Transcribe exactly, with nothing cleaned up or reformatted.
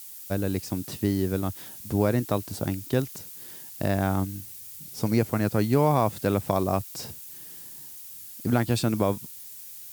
eller liksom tvivel, då är det inte alltid så enkelt. Eh, som erfarenhet har jag haft i alla fall att ibland kan jag känna bara,